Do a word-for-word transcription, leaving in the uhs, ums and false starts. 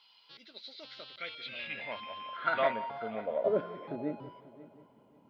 いつもそそくさと帰ってしまうんで。まあまあまあ、ラーメンってそういうもんだから。